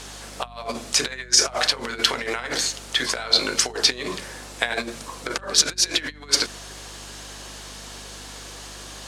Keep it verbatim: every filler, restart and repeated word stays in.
Um, today is October the twenty-ninth, two thousand fourteen, and the purpose of this interview was to